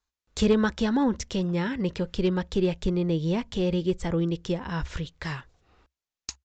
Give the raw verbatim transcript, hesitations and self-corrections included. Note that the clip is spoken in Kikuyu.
Kĩrĩma kĩa Mount Kenya nĩkĩo kĩrĩma kĩrĩa kĩnene gĩa kerĩ gĩtarũ-inĩ kĩa Afrika.